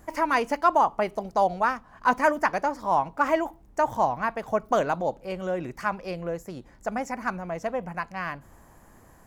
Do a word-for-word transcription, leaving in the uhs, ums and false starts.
ทำไมฉันก็บอกไปตรงๆว่าเอาถ้ารู้จักกับเจ้าของก็ให้ลูกเจ้าของอะเป็นคนเปิดระบบเองเลยหรือทำเองเลยสิจะไม่ฉันทำทำไมฉันเป็นพนักงาน